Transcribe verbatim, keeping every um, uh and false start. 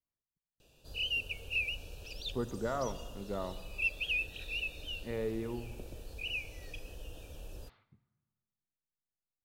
Portugal? Legal. É, eu